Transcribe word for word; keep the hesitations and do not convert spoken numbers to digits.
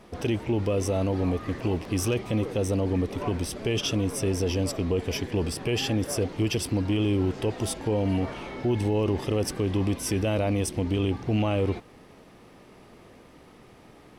Tri kluba za nogometni klub iz Lekenika, za nogometni klub iz Pešćenice i za ženski odbojkaški klub iz Pešćenice. Jučer smo bili u Topuskom, u Dvoru, Hrvatskoj Dubici, dan ranije smo bili u Majeru.